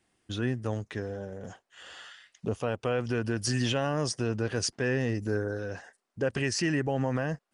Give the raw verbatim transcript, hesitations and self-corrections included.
Donc, euh, de faire preuve de, de diligence, de, de respect et de, d'apprécier les bons moments.